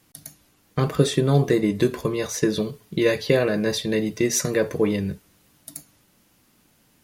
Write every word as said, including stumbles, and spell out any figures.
Impressionnant dès les deux premières saisons, il acquiert la nationalité singapourienne.